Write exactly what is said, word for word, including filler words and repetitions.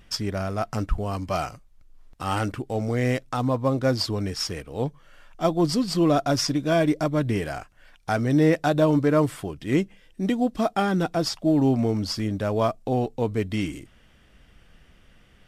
sira la anthu wamba. Anthu omwe amapanga zionesero akudzudzula asilikali apadera amene adaombera mfuti ndi kupha ana a sikulu mu mzinda wa O Obedi.